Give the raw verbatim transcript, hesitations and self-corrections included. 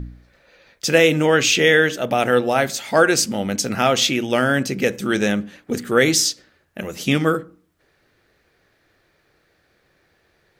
Today, Nora shares about her life's hardest moments and how she learned to get through them with grace and with humor.